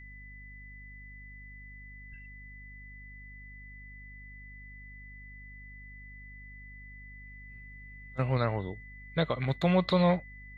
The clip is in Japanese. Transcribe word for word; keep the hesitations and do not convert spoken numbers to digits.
なるほど、なるほど。なんか、もともとの